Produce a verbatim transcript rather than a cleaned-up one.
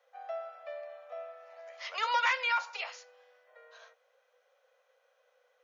¡Ni un moment ni hòsties!